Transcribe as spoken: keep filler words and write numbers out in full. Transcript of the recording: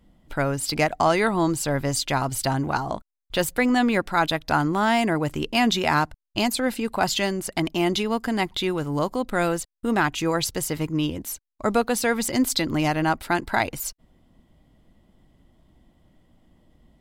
pros to get all your home service jobs done well. Just bring them your project online or with the Angie app, answer a few questions, and Angie will connect you with local pros who match your specific needs. Or book a service instantly at an upfront price.